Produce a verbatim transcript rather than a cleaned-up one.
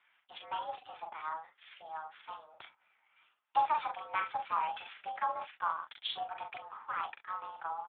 It may, Isabel, feel faint. If it had been necessary to speak on the spot, she would have been quite unable.